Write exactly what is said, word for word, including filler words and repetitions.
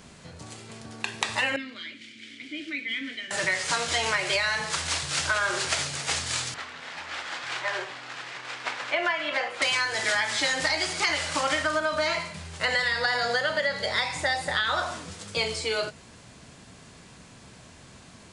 I don't know why. I think my grandma does it or something, my dad. Um, and it might even say on the directions. I just kind of coat it a little bit, and then I let a little bit of the excess out into a